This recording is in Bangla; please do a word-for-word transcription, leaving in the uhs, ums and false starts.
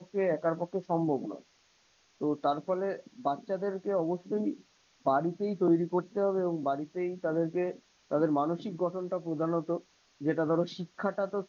পক্ষে একার পক্ষে সম্ভব নয়। তো তার ফলে বাচ্চাদেরকে অবশ্যই বাড়িতেই তৈরি করতে হবে এবং বাড়িতেই তাদেরকে তাদের মানসিক গঠনটা প্রধানত, যেটা ধরো শিক্ষাটা তো